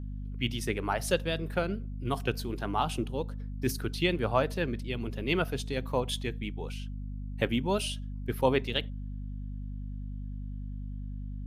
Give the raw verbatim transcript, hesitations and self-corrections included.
Wie diese gemeistert werden können, noch dazu unter Margendruck, diskutieren wir heute mit Ihrem Unternehmerversteher-Coach Dirk Wiebusch. Herr Wiebusch, bevor wir direkt